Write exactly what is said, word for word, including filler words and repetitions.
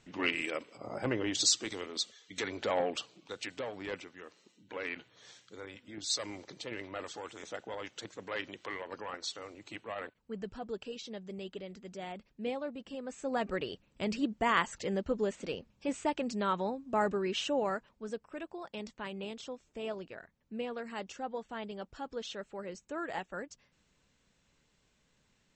agree. Uh, Hemingway used to speak of it as getting dulled, that you dull the edge of your blade. And then he used some continuing metaphor to the effect, well, you take the blade and you put it on the grindstone, you keep riding. With the publication of The Naked and the Dead, Mailer became a celebrity, and he basked in the publicity. His second novel, Barbary Shore, was a critical and financial failure. Mailer had trouble finding a publisher for his third effort,